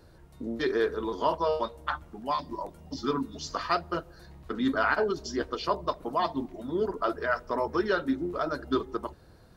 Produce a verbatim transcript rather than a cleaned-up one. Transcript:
والغضب والنحت ببعض الالفاظ غير المستحبه، فبيبقى عاوز يتشدق ببعض الامور الاعتراضيه اللي يقول انا كبرت بقى.